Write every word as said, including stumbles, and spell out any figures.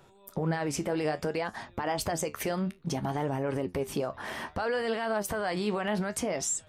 Una visita obligatoria para esta sección llamada El valor del pecio. Pablo Delgado ha estado allí. Buenas noches.